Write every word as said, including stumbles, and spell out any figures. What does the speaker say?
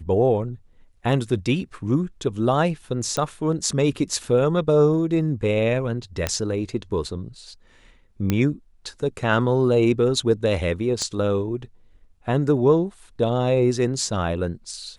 born, and the deep root of life and sufferance make its firm abode in bare and desolated bosoms. Mute the camel labours with the heaviest load, and the wolf dies in silence